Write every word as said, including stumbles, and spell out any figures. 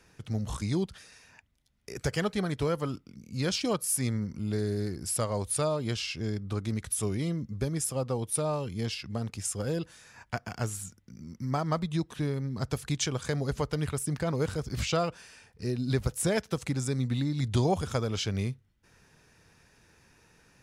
מומחיות. תקן אותי אם אני טועה, אבל יש יועצים לשר האוצר, יש דרגים מקצועיים במשרד האוצר, יש בנק ישראל, אז מה, מה בדיוק התפקיד שלכם, או איפה אתם נכנסים כאן, או איך אפשר לבצע את התפקיד הזה מבלי לדרוך אחד על השני?